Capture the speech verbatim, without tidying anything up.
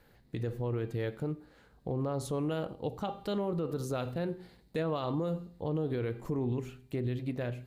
Bir de forvete yakın. Ondan sonra o kaptan oradadır zaten. Devamı ona göre kurulur, gelir gider.